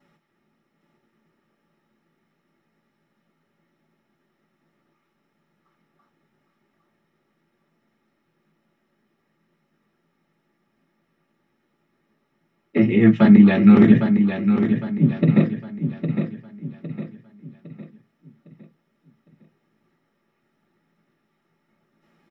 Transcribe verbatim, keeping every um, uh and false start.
Vanilla novia, vanilla novia, vanilla novia, vanilla novia, vanilla novia, vanilla novia.